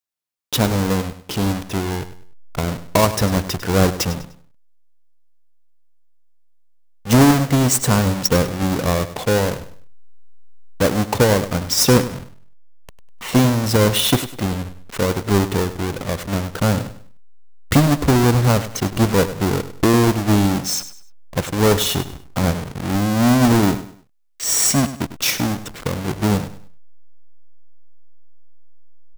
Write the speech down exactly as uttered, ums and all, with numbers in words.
channeling key to an automatic writing. During these times that we are called, that we call uncertain, things are shifting for the greater good of mankind. People will have to give up their old ways of worship and really seek the truth from within.